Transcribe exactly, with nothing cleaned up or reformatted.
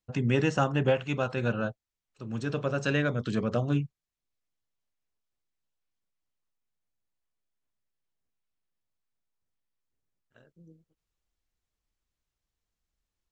मेरे सामने बैठ के बातें कर रहा है, तो मुझे तो पता चलेगा, मैं तुझे बताऊंगा ही।